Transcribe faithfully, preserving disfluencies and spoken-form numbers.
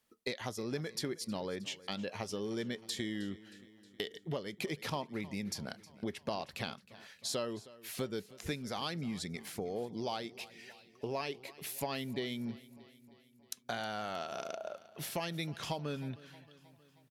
it has a limit to its knowledge, and it has a limit to it, well, it, it can't read the internet, which Bard can. So for the things I'm using it for, like like finding uh, finding common